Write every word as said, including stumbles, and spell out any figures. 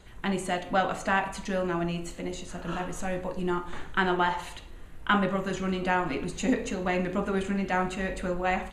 And he said, well, I've started to drill now, I need to finish. I said, I'm very sorry, but you're not. And I left. And my brother's running down, it was Churchill Way, my brother was running down Churchill Way after